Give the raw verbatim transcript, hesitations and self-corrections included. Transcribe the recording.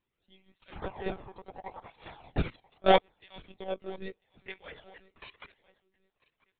si ça peut faire, et ensuite on va poser des moyens.